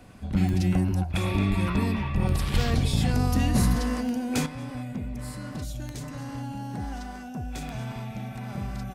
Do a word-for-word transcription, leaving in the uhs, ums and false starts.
Beauty in the broken imperfection.